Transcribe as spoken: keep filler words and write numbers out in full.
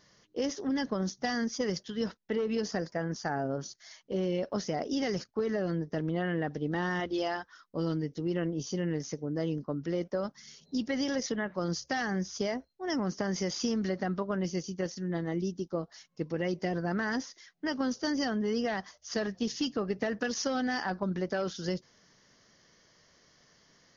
es una constancia de estudios previos alcanzados. Eh, o sea, ir a la escuela donde terminaron la primaria o donde tuvieron, hicieron el secundario incompleto y pedirles una constancia, una constancia simple, tampoco necesita ser un analítico que por ahí tarda más, una constancia donde diga, certifico que tal persona ha completado sus estudios